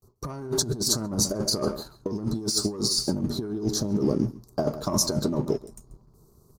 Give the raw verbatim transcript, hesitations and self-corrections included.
Prior to his term as exarch, Olympius was an imperial chamberlain at Constantinople.